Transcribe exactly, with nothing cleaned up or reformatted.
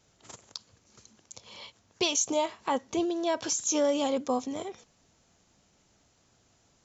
песня а ты меня пустила я любовная